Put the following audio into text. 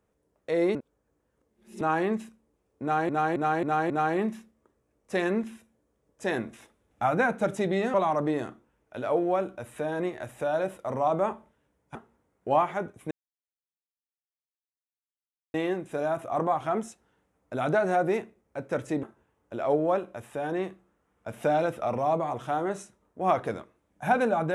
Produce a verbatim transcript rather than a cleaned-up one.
eighth, ninth, ninth, ninth, ninth, tenth, tenth. أعداد الترتيبية بالعربية: الأول، الثاني، الثالث، الرابع. واحد، اثنين، ثلاث، أربعة، خمس. الأعداد هذه الترتيب: الأول، الثاني، الثالث، الرابع، الخامس، وهكذا. هذه الأعداد